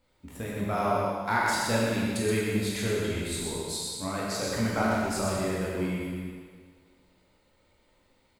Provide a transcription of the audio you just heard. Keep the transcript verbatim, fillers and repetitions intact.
thing about accidentally doing this trilogy of sorts, right? So coming back to this idea that we